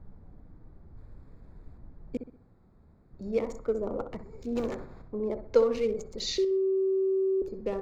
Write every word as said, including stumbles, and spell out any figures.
Я сказала: Афина, у меня тоже есть ошибка, у тебя